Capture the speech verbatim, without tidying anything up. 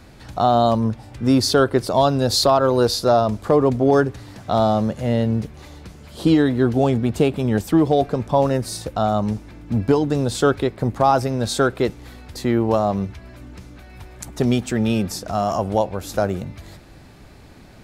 um, these circuits on this solderless um, proto board, um, and here you're going to be taking your through-hole components, um, building the circuit, composing the circuit to, um, to meet your needs uh, of what we're studying.